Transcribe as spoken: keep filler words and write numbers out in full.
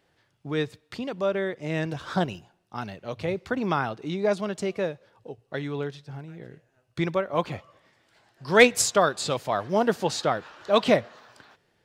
with peanut butter and honey on it, okay? Pretty mild. You guys want to take a, oh, are you allergic to honey or peanut butter? Okay. Great start so far. Wonderful start. Okay.